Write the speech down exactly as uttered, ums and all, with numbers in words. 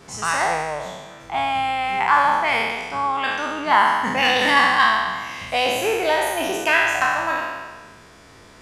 Ε, αλλά θέλει το λεπτό δουλειά. Εσύ δηλαδή συνεχίσεις κάνεις ακόμα